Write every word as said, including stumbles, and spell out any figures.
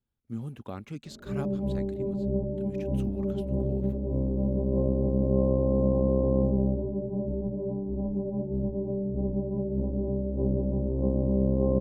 میون دکان چھُ أکِس خراب ہمسایگری منٛز تہٕ مےٚ چھُ ژوٗر گژھنُک خوف۔